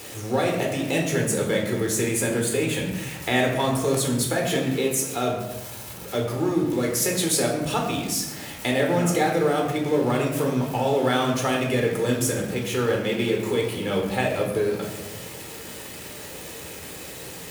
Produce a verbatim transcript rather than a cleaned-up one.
right at the entrance of Vancouver City Centre Station. And upon closer inspection, it's a, a group, like six or seven puppies. And everyone's gathered around, people are running from all around trying to get a glimpse and a picture and maybe a quick, you know, pet of the...